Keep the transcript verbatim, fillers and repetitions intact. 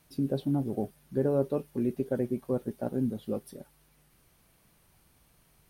ezintasuna dugu, gero dator politikarekiko herritarren deslotzea.